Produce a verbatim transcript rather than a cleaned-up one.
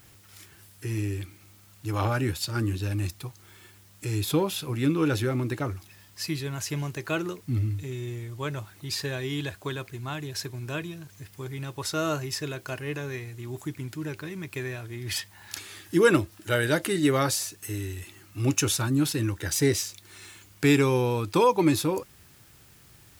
Eh, llevas varios años ya en esto. Eh, sos oriundo de la ciudad de Monte Carlo. Sí, yo nací en Monte Carlo. Uh-huh. Eh, bueno, hice ahí la escuela primaria, secundaria. Después vine a Posadas, hice la carrera de dibujo y pintura acá y me quedé a vivir. Y bueno, la verdad que llevas eh, muchos años en lo que haces. Pero todo comenzó